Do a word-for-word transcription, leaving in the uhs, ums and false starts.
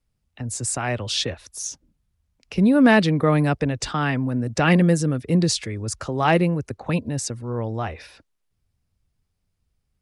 and societal shifts. Can you imagine growing up in a time when the dynamism of industry was colliding with the quaintness of rural life?